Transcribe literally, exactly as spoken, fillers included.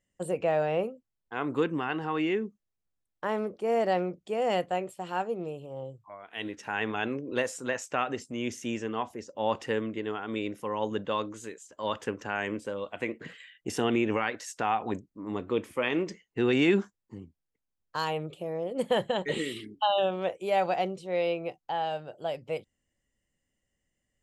How's it going? I'm good, man. How are you? I'm good. I'm good. Thanks for having me here. Oh, anytime, man. Let's let's start this new season off. It's autumn. Do you know what I mean? For all the dogs, it's autumn time. So I think it's only right to start with my good friend. Who are you? I'm Kieran. um, yeah, we're entering um like bit